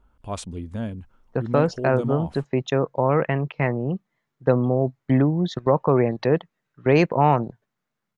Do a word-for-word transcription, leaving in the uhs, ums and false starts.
Possibly then, the first album to feature Orr and Kenny, the more blues rock-oriented Rave On!